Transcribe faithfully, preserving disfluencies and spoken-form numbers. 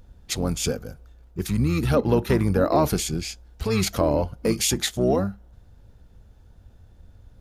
one seven. If you need help locating their offices, please call eight six four,